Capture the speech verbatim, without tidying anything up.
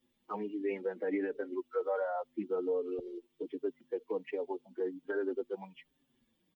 am ieșit de inventariere pentru predarea activelor societății Tecon, ce a fost încă de către municipiu.